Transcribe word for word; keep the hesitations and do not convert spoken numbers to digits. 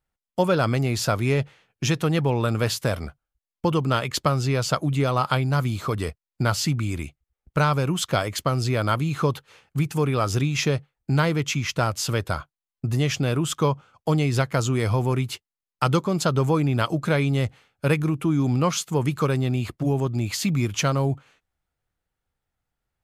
Oveľa menej sa vie, že to nebol len western. Podobná expanzia sa udiala aj na východe, na Sibíri. Práve ruská expanzia na východ vytvorila z ríše najväčší štát sveta. Dnešné Rusko o nej zakazuje hovoriť a dokonca do vojny na Ukrajine rekrutujú množstvo vykorenených pôvodných Sibírčanov,